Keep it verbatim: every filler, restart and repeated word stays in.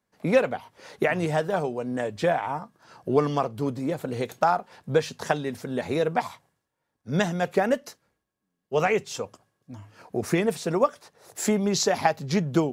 يربح. يعني هذا هو النجاعة والمردودية في الهكتار باش تخلي الفلاح يربح مهما كانت وضعية السوق. نعم. وفي نفس الوقت في مساحات جد